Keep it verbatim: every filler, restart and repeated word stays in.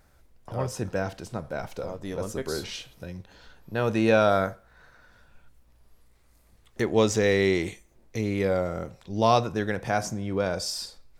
I want to say BAFTA. It's not BAFTA. Uh, the Olympics? That's the British thing. No, the uh, it was a a uh, law that they were going to pass in the U S